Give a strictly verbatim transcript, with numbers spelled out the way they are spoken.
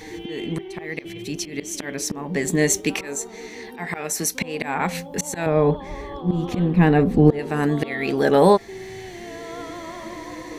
retired at fifty-two to start a small business because our house was paid off, so we can kind of live on very little.